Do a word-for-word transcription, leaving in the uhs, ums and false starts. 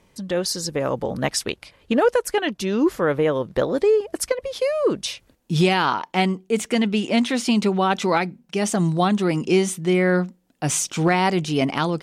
doses available next week. You know what that's going to do for availability? It's going to be huge. Yeah, and it's going to be interesting to watch, or I guess I'm wondering, is there a strategy, an allocation